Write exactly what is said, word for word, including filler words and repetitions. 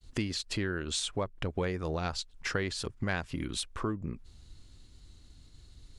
These tears swept away the last trace of Matthew's prudence.